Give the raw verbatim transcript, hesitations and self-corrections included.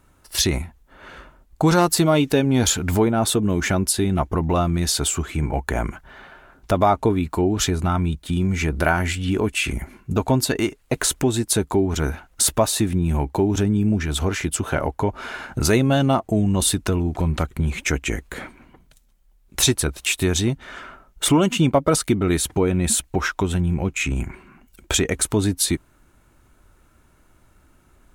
tři. Kuřáci mají téměř dvojnásobnou šanci na problémy se suchým okem. Tabákový kouř je známý tím, že dráždí oči. Dokonce i expozice kouře z pasivního kouření může zhoršit suché oko, zejména u nositelů kontaktních čoček. třicet čtyři. Sluneční paprsky byly spojeny s poškozením očí. Při expozici